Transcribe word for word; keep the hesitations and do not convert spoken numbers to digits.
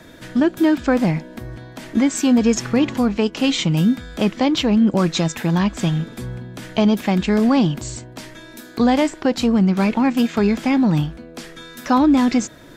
Look no further. This unit is great for vacationing, adventuring, or just relaxing. An adventure awaits. Let us put you in the right R V for your family. Call now to